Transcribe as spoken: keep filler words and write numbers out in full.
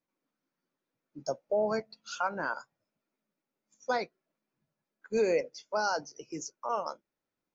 The poet Hannah Flack Goethe was his aunt.